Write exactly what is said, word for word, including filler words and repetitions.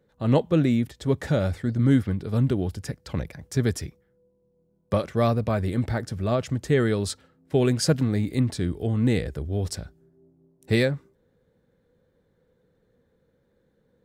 are not believed to occur through the movement of underwater tectonic activity, but rather by the impact of large materials falling suddenly into or near the water. Here,